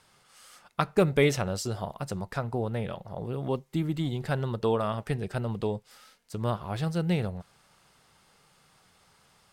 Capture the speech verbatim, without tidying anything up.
啊，更悲惨的是哈啊，怎么看过内容哈？我我 D V D 已经看那么多了，片子看那么多，怎么好像这内容